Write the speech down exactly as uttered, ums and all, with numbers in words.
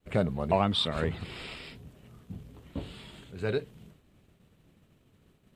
kind of money. Oh, I'm sorry. Is that it?